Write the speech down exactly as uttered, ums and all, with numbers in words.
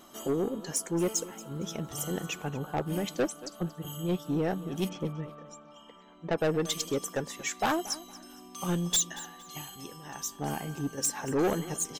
froh, dass du jetzt eigentlich ein bisschen Entspannung haben möchtest und mit mir hier meditieren möchtest. Und dabei wünsche ich dir jetzt ganz viel Spaß und äh, ja, wie immer erstmal ein liebes Hallo und herzlich